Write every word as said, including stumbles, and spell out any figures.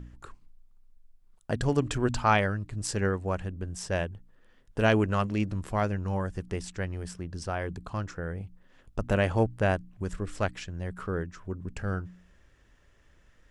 I told them to retire and consider of what had been said, that I would not lead them farther north if they strenuously desired the contrary, but that I hoped that, with reflection, their courage would return.